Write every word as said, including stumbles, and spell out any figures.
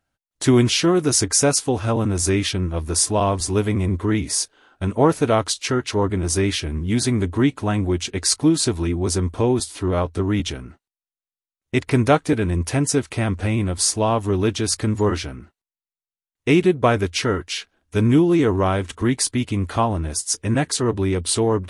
To ensure the successful Hellenization of the Slavs living in Greece, an Orthodox Church organization using the Greek language exclusively was imposed throughout the region. It conducted an intensive campaign of Slav religious conversion. Aided by the Church, the newly arrived Greek-speaking colonists inexorably absorbed